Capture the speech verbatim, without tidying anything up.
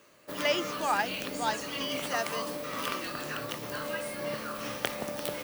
Place five by P seven.